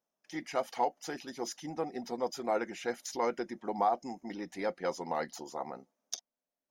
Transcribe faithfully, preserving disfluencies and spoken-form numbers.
Die Mitgliedschaft hauptsächlich aus Kindern internationaler Geschäftsleute, Diplomaten und Militärpersonal zusammen.